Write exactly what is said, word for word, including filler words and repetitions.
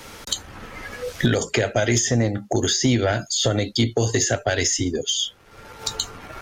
Los que aparecen en "cursiva" son equipos desaparecidos.